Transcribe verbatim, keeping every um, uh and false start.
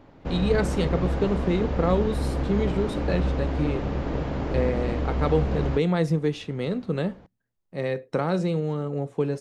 E assim, acaba ficando feio para os times do Sudeste, né? Que é, acabam tendo bem mais investimento, né? É, trazem uma, uma folha